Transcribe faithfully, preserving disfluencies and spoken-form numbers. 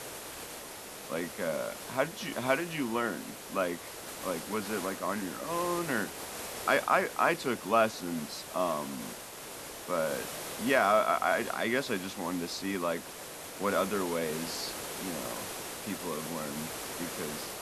Like, uh, how did you, how did you learn? Like, like, was it like on your own, or, I, I, I took lessons, um, but, yeah, I, I, I guess I just wanted to see, like, what other ways, you know, people have learned, because